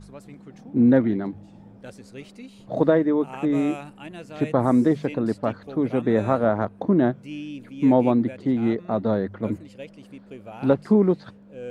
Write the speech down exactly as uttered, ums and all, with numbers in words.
نه وینم. خدای دې وکړي چې په همدې شکل د پښتو ژبې هغه حقونه ما باندې کېږي ادا یې کړم. له ټولو